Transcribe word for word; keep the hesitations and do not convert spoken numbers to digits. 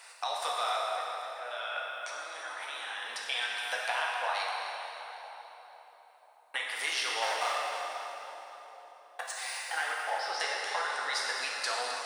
Elphaba had a broom in her hand and the backlight. Like visual of. And I would also say that part of the reason that we don't